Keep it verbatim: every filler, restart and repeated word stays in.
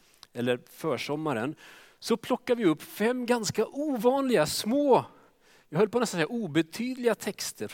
eller försommaren, så plockar vi upp fem ganska ovanliga, små, jag höll på att nästan säga obetydliga texter